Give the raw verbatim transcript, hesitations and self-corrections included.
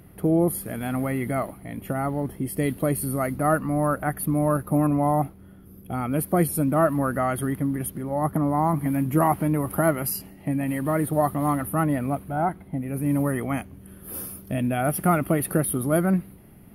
tools, and then away you go. And traveled. He stayed places like Dartmoor, Exmoor, Cornwall. Um, there's places in Dartmoor, guys, where you can just be walking along and then drop into a crevice, and then your buddy's walking along in front of you and look back, and he doesn't even know where you went. And uh, that's the kind of place Chris was living.